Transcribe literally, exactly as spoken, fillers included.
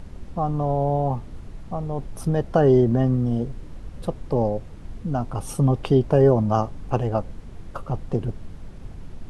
あの、あの、冷たい麺に、ちょっと、なんか酢の効いたようなタレがかかってる